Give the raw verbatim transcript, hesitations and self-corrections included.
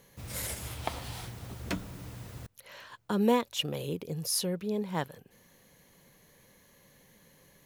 A match made in Serbian heaven.